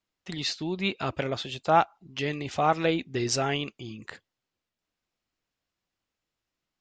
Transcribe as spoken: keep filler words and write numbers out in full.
Dopo gli studi apre la società Jenny Farley Design inc